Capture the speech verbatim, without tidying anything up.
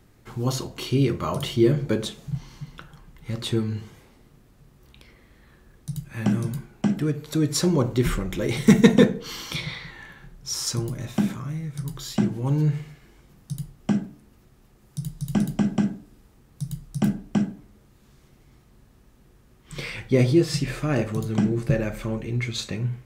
was okay about here, but he had to, I don't know, do it do it somewhat differently. So f five, rook c one. Yeah, here c five was a move that I found interesting.